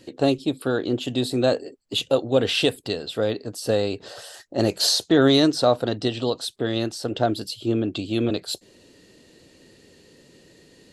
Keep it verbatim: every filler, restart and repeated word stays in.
Thank you for introducing that, what a shift is, right? It's a an experience, often a digital experience. Sometimes it's a human to human experience.